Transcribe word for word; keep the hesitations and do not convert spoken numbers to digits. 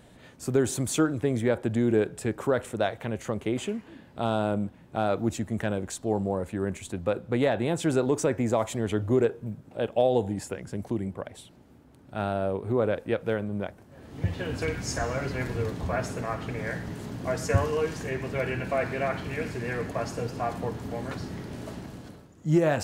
So there's some certain things you have to do to, to correct for that kind of truncation, um, uh, which you can kind of explore more if you're interested. But, but yeah, the answer is it looks like these auctioneers are good at, at all of these things, including price. Uh, who had a, yep, there in the neck. You mentioned that certain sellers are able to request an auctioneer. Are sellers able to identify good auctioneers? Do they request those top four performers? Yes.